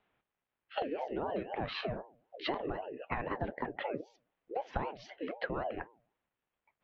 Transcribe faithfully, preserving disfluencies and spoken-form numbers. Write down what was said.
He is known in Russia, Germany and other countries, besides Lithuania.